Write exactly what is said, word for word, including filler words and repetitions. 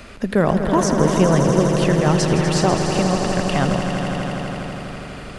The girl, possibly feeling a little curiosity herself, came up with her candle.